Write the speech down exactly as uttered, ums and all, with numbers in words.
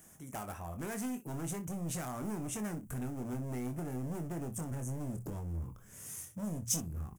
D打得好，没关系，我们先听一下啊，因为我们现在可能我们每一个人面对的状态是逆光啊，逆境啊。